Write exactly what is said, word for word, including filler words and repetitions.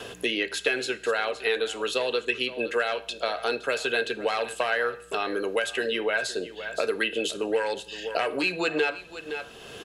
the extensive drought, and as a result of the heat and drought, uh, unprecedented wildfire um, in the western U S and other regions of the world, uh, we would not